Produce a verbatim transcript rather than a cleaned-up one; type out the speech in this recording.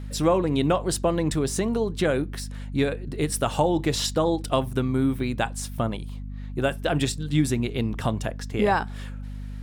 It's rolling. You're not responding to a single jokes. You're, it's the whole gestalt of the movie that's funny. That, I'm just using it in context here. Yeah.